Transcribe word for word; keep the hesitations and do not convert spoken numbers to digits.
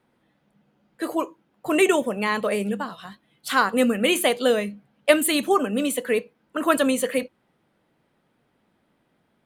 คือคุณคุณได้ดูผลงานตัวเองหรือเปล่าคะฉากเนี่ยเหมือนไม่ได้เซตเลย เอ็ม ซี พูดเหมือนไม่มีสคริปต์มันควรจะมีสคริปต์